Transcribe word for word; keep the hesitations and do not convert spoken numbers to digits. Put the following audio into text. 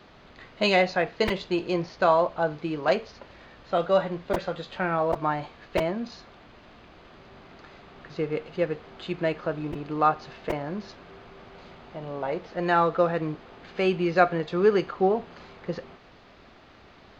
Hey guys, so I finished the install of the lights. So I'll go ahead and first I'll just turn on all of my fans. Because if, if you have a cheap nightclub, you need lots of fans and lights. And now I'll go ahead and fade these up, and it's really cool because